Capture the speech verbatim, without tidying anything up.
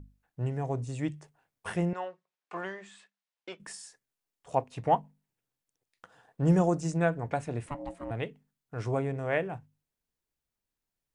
Numéro dix-huit, prénom plus X, trois petits points. Numéro dix-neuf, donc là c'est les fins de fin d'année. Joyeux Noël.